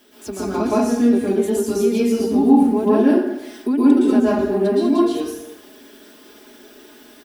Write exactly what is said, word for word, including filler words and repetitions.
zum Apostel für Christus Jesus berufen wurde, und unser Bruder Timotheus.